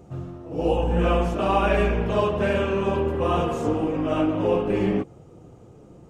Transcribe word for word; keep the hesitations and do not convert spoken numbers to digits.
Ohjausta en totellut, vaan suunnan otin.